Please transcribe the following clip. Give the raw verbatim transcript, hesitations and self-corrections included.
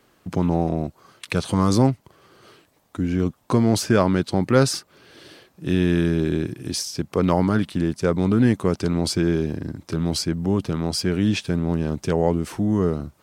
pendant quatre-vingts ans que j'ai commencé à remettre en place. Et, et c'est pas normal qu'il ait été abandonné, quoi. Tellement c'est, tellement c'est beau, tellement c'est riche, tellement il y a un terroir de fou. Euh,